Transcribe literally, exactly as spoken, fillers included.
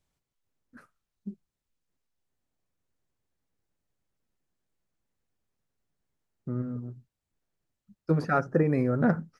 हम्म। तुम शास्त्री नहीं हो ना?